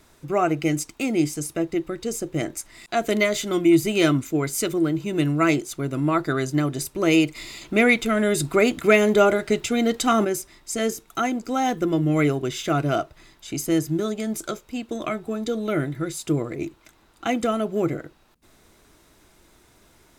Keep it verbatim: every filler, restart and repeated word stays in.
brought against any suspected participants. At the National Museum for Civil and Human Rights, where the marker is now displayed, Mary Turner's great-granddaughter Katrina Thomas says, "I'm glad the memorial was shot up." She says millions of people are going to learn her story. I'm Donna Warder.